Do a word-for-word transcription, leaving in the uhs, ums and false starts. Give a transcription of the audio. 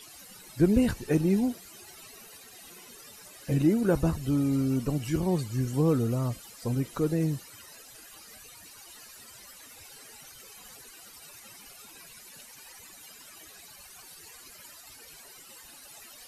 De merde, elle est où? Elle est où la barre de d'endurance du vol là? Sans déconner.